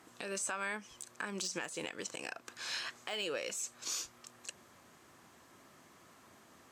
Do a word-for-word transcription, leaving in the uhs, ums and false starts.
or this summer. I'm just messing everything up. Anyways,